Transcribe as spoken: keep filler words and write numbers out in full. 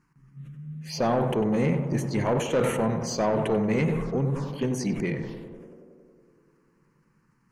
São Tomé ist die Hauptstadt von São Tomé und Príncipe.